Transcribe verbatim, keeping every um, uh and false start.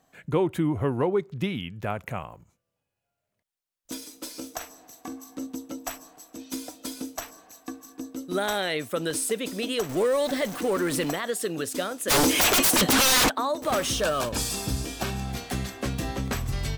Go to heroic deed dot com. Live from the Civic Media World Headquarters in Madison, Wisconsin, it's the Todd Albar Show.